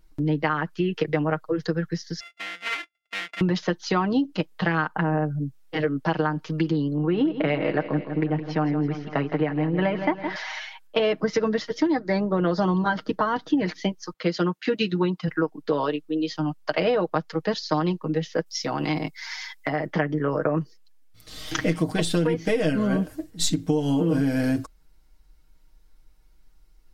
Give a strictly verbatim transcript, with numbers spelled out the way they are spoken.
nei dati che abbiamo raccolto per questo conversazioni che tra uh, parlanti bilingui, eh, la combinazione linguistica italiana e inglese. E queste conversazioni avvengono, sono multiparty, nel senso che sono più di due interlocutori, quindi sono tre o quattro persone in conversazione eh, tra di loro. Ecco, questo, questo repair mm. si può mm. eh,